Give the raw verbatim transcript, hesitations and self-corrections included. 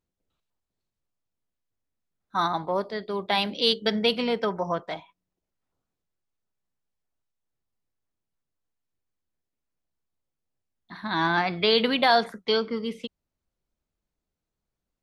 हाँ बहुत है, दो टाइम एक बंदे के लिए तो बहुत है। हाँ डेढ़ भी डाल सकते हो क्योंकि सी-